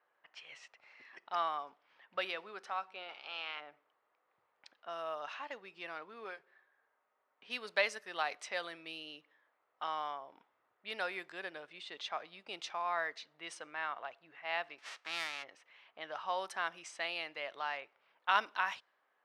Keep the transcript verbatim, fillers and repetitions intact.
chest. Um, but yeah, we were talking, and uh, how did we get on it? We were, he was basically like telling me, um, you know, you're good enough. You should char- you can charge this amount. Like, you have experience. And the whole time he's saying that, like, I'm, I,